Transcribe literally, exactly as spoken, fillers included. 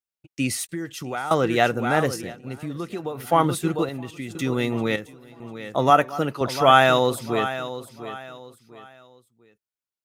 the spirituality out of the medicine. And if you look at what pharmaceutical industry is doing with a lot of clinical trials, with